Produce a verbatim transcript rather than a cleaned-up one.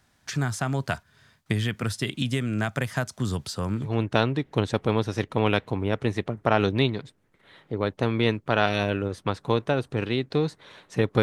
samota. Vieš, že proste idem na prechádzku s obsom. Juntando y con eso podemos hacer como la comida principal para los niños. Igual también para los mascotas, los perritos, se le puede